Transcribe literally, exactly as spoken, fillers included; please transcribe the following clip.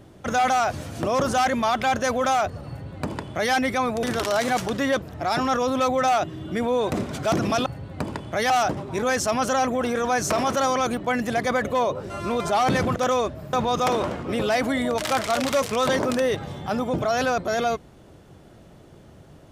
దాడ నోరు జారి మాట్లాడితే కూడా ప్రజానీకం తగిన బుద్ధి చెప్ రానున్న రోజుల్లో కూడా మేము గత మళ్ళీ ప్రజా ఇరవై సంవత్సరాలు కూడా ఇరవై సంవత్సరాల వరకు ఇప్పటి నుంచి లెక్క పెట్టుకో నువ్వు జాగ లేకుంటారు పోతావు నీ లైఫ్ ఈ ఒక్క టర్మ్తో క్లోజ్ అవుతుంది అందుకు ప్రజల ప్రజల